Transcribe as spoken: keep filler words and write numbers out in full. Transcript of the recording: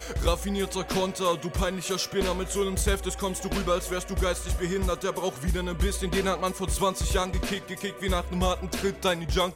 Raffinierter Konter, du peinlicher Spinner. Mit so einem Saftes kommst du rüber, als wärst du geistig behindert. Der braucht wieder ne Biss, den hat man vor zwanzig Jahren gekickt. Gekickt wie nach nem harten Tritt, deine Junk.